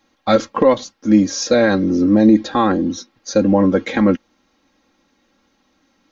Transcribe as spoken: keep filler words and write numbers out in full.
"I've crossed these sands many times," said one of the camel.